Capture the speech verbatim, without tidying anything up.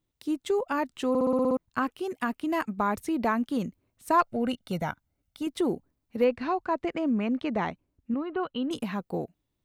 ᱠᱤᱪᱩ ᱟᱨ ᱪᱳᱨ ᱟᱹᱠᱤᱱ ᱟᱹᱠᱤᱱᱟᱜ ᱵᱟᱹᱲᱥᱤ ᱰᱟᱝ ᱠᱤᱱ ᱥᱟᱵ ᱩᱨᱤᱡ ᱠᱮᱫᱟ ᱾ ᱠᱤᱪᱩ ᱨᱮᱜᱷᱟᱣ ᱠᱟᱛᱮᱫ ᱮ ᱢᱮᱱ ᱠᱮᱫᱟᱭ, ᱱᱩᱭ ᱫᱚ ᱤᱧᱤᱡ ᱦᱟᱠᱩ ᱾